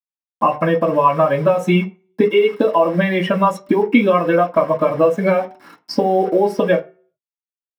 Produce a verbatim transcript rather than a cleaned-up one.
ਆਪਣੇ ਪਰਿਵਾਰ ਨਾਲ ਰਹਿੰਦਾ ਸੀ ਤੇ ਇਹ ਇੱਕ ਆਰਗੇਨਾਈਜੇਸ਼ਨ ਦਾ ਸਿਕਿਉਰਿਟੀ ਗਾਰਡ ਜਿਹੜਾ ਕੰਮ ਕਰਦਾ ਸੀਗਾ। ਸੋ ਉਸ ਵਿਅਕਤੀ